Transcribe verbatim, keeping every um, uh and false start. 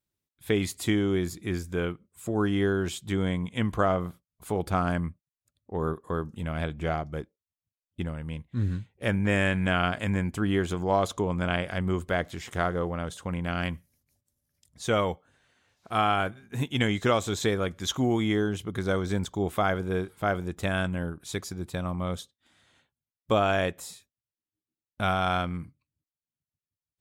phase two is is the four years doing improv full time, or or you know I had a job, but you know what I mean. Mm-hmm. And then uh, and then three years of law school, and then I, I moved back to Chicago when I was twenty-nine. So, uh, you know, you could also say like the school years, because I was in school five of the five of the ten or six of the ten almost. But, um,